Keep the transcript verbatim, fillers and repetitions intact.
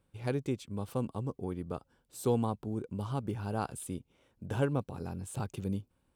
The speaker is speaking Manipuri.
ꯍꯦꯔꯤꯇꯦꯖ ꯃꯐꯝ ꯑꯃ ꯑꯣꯏꯔꯤꯕ ꯁꯣꯃꯥꯄꯨꯔ ꯃꯍꯥꯕꯤꯍꯥꯔꯥ ꯑꯁꯤ ꯙꯔꯃꯄꯥꯂꯥꯅ ꯁꯥꯈꯤꯕꯅꯤ꯫